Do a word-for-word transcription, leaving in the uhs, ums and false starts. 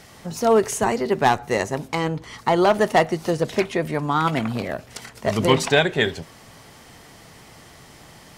I'm so excited about this, and, and I love the fact that there's a picture of your mom in here. That the book's dedicated to